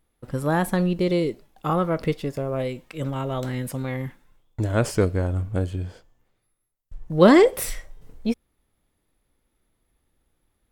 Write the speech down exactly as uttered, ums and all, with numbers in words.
Because last time you did it, all of our pictures are like in La La Land somewhere. Nah, I still got them. I just. What? You.